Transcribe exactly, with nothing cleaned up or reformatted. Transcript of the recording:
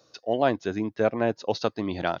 online cez internet s ostatnými hráčmi.